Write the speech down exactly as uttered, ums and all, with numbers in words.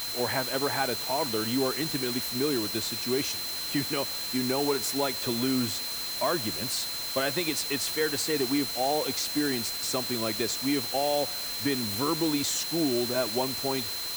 or have ever had a toddler, you are intimately familiar with this situation. You know, you know what it's like to lose arguments, but I think it's it's fair to say that we have all experienced something like this. We have all been verbally schooled at one point